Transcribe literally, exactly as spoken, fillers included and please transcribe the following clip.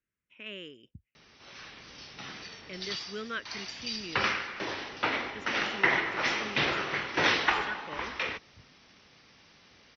Hey. And this will not continue. This person will continue to complete the circle.